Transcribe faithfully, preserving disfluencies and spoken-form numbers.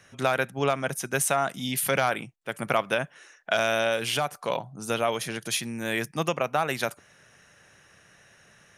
dla Red Bulla, Mercedesa i Ferrari tak naprawdę. E, rzadko zdarzało się, że ktoś inny jest, no dobra, dalej rzadko